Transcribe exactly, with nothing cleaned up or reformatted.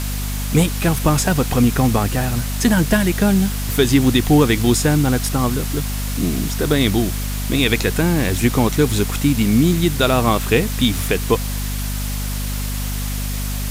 Mais quand vous pensez à votre premier compte bancaire, tu sais, dans le temps à l'école, là, vous faisiez vos dépôts avec vos scènes dans la petite enveloppe. Là. Hum, c'était bien beau. Mais avec le temps, ce vieux compte-là vous a coûté des milliers de dollars en frais, puis vous ne faites pas.